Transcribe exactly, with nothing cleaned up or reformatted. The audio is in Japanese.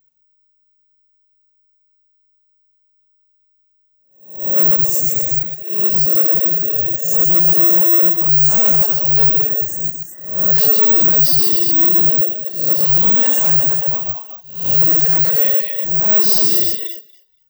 多いですね。それが出てくて、最近全然、サラダちょっと食べれてですね。私はそうじゃないし、家にも、ちょっと葉物野菜とか、高くて、高いし、